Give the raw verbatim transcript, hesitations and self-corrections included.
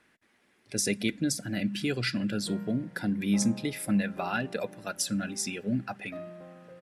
Das Ergebnis einer empirischen Untersuchung kann wesentlich von der Wahl der Operationalisierung abhängen.